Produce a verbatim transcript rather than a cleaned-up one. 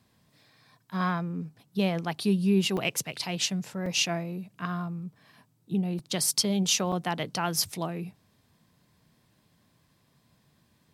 um, yeah, like your usual expectation for a show, um, you know, just to ensure that it does flow.